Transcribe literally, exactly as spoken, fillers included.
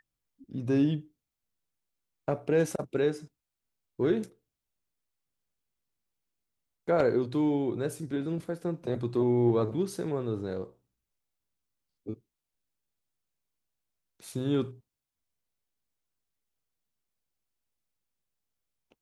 E daí, a pressa, a pressa. Oi? Cara, eu tô nessa empresa não faz tanto tempo, eu tô há duas semanas nela. Eu- Sim, eu,